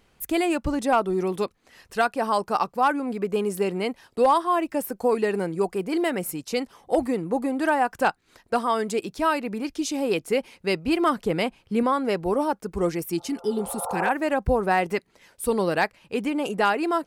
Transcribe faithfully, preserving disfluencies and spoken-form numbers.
İskele yapılacağı duyuruldu. Trakya halkı akvaryum gibi denizlerinin, doğa harikası koylarının yok edilmemesi için o gün bugündür ayakta. Daha önce iki ayrı bilirkişi heyeti ve bir mahkeme liman ve boru hattı projesi için olumsuz karar ve rapor verdi. Son olarak Edirne İdari Mahkemesi